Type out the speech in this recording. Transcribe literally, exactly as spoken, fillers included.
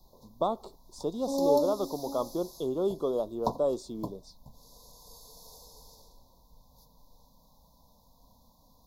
Bach sería celebrado como campeón heroico de las libertades civiles.